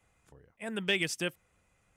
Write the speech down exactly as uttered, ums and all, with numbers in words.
for you. And the biggest difference